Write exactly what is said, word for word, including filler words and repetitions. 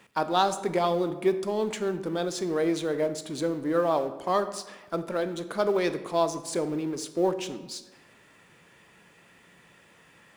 At last the gallant Guthorm turned the menacing razor against his own virile parts and threatened to cut away the cause of so many misfortunes.